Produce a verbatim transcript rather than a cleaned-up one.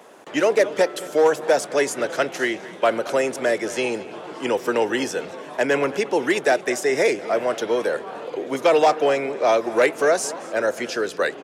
You don't get picked fourth best place in the country by Maclean's magazine, you know, for no reason. And then when people read that, they say, hey, I want to go there. We've got a lot going uh, right for us, and our future is bright.